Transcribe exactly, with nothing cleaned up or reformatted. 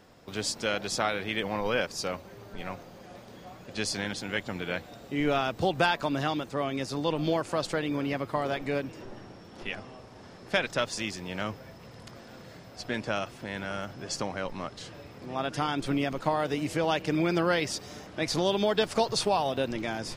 Just uh, decided he didn't want to lift, so, you know, just an innocent victim today. You uh, pulled back on the helmet throwing. Is it a little more frustrating when you have a car that good? Yeah. I've had a tough season, you know. It's been tough, and uh, this don't help much. A lot of times when you have a car that you feel like can win the race, makes it a little more difficult to swallow, doesn't it, guys?